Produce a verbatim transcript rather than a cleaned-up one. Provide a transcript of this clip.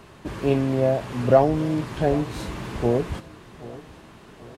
in a brown trench coat